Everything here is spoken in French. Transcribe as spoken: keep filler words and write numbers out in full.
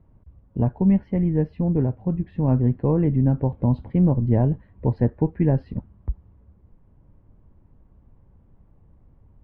La commercialisation de la production agricole est d'une importance primordiale pour cette population.